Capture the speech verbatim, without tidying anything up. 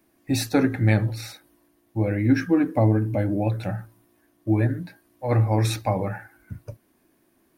Historic mills were usually powered by water, wind, or horsepower.